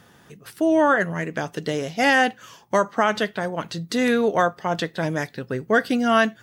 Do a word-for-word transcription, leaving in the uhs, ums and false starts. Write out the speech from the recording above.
before and write about the day ahead, or a project I want to do, or a project I'm actively working on,